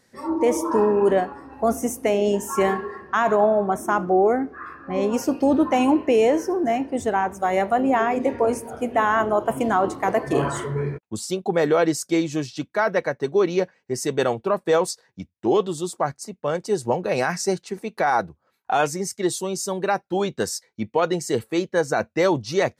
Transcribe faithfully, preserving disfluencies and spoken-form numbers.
textura, consistência, aroma, sabor, né? Isso tudo tem um peso, né, que os jurados vai avaliar e depois que dá a nota final de cada queijo. Os cinco melhores queijos de cada categoria receberão troféus e todos os participantes vão ganhar certificado. As inscrições são gratuitas e podem ser feitas até o dia